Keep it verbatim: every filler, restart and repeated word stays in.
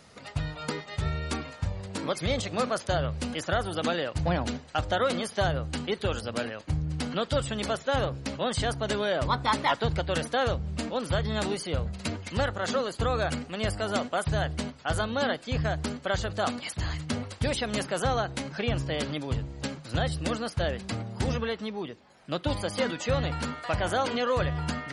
Вот сменщик мой поставил и сразу заболел. Понял. А второй не ставил и тоже заболел. Но тот, что не поставил, он сейчас под ИВЛ. Вот так, так. А тот, который ставил, он за день облысел. Мэр прошел и строго мне сказал: поставь. А заммэра тихо прошептал: не ставь. Теща мне сказала: хрен стоять не будет. Значит, нужно ставить. Хуже, блядь, не будет. Но тут сосед ученый показал мне ролик,